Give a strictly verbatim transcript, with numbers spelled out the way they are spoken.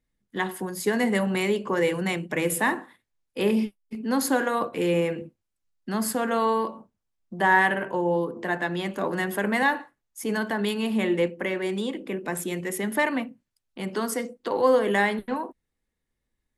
las funciones de un médico de una empresa es no solo, eh, no solo dar o tratamiento a una enfermedad, sino también es el de prevenir que el paciente se enferme. Entonces, todo el año